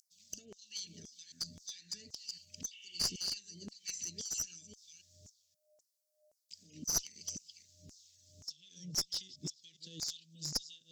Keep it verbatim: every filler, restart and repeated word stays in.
Daha önceki röportajlarımızda da